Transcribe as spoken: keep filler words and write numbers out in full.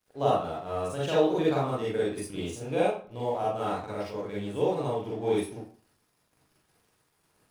Ладно, а, сначала обе команды играют из прессинга, но одна хорошо организована, а у другой струк